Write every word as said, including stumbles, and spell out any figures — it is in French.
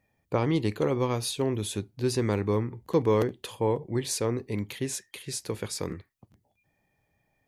Parmi les collaborations de ce deuxième album, Cowboy, Tro, Wilson et Kris Kristofferson.